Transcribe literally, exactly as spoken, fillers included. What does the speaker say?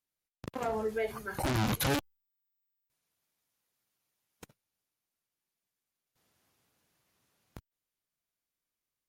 va a volver más.